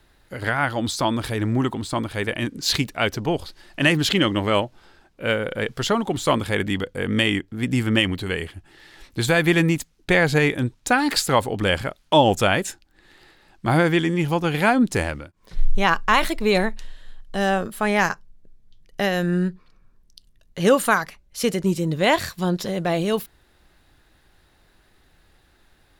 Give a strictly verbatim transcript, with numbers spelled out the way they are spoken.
rare omstandigheden, moeilijke omstandigheden en schiet uit de bocht. En heeft misschien ook nog wel uh, persoonlijke omstandigheden die we, uh, mee, die we mee moeten wegen. Dus wij willen niet per se een taakstraf opleggen, altijd. Maar wij willen in ieder geval de ruimte hebben. Ja, eigenlijk weer uh, van ja, um, heel vaak zit het niet in de weg. Want uh, bij heel